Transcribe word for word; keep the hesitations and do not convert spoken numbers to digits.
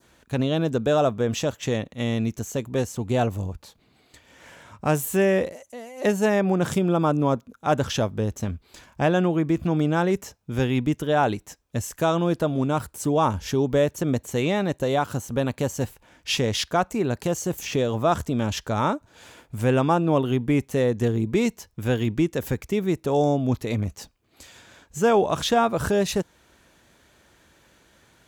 כנראה נדבר עליו בהמשך כשנתעסק בסוגי הלוואות. אז איזה מונחים למדנו עד, עד עכשיו בעצם? היה לנו ריבית נומינלית וריבית ריאלית. הזכרנו את המונח תשואה, שהוא בעצם מציין את היחס בין הכסף שהשקעתי לכסף שהרווחתי מהשקעה, ולמדנו על ריבית דריבית וריבית אפקטיבית או מותאמת. זהו, עכשיו אחרי ש...